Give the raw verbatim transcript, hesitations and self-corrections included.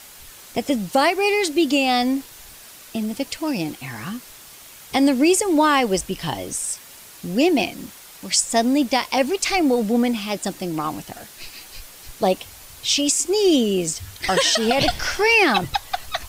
that the vibrators began in the Victorian era. And the reason why was because women were suddenly, di- every time a woman had something wrong with her, like she sneezed or she had a cramp